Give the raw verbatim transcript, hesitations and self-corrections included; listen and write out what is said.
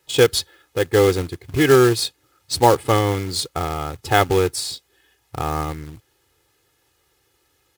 chips that goes into computers, smartphones, uh, tablets, um,